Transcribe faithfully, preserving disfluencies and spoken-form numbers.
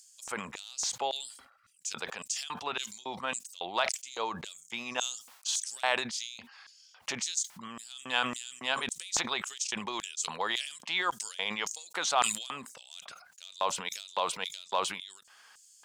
and gospel to the contemplative movement, the Lectio Divina strategy, to just, yum, yum, yum, it's basically Christian Buddhism, where you empty your brain, you focus on one thought, God loves me, God loves me, God loves me, you